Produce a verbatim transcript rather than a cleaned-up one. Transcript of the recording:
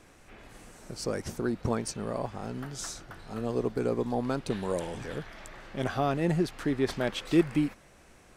It's like three points in a row. Han's on a little bit of a momentum roll here. And Han, in his previous match, did beat